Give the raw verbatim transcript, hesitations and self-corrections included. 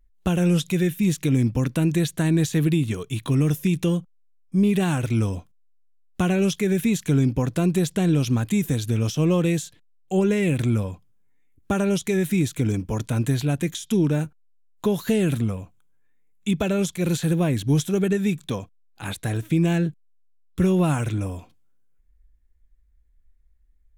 Para los que decís que lo importante está en ese brillo y colorcito, miradlo. Para los que decís que lo importante está en los matices de los olores, olerlo. Para los que decís que lo importante es la textura, cogerlo. Y para los que reserváis vuestro veredicto hasta el final, probarlo.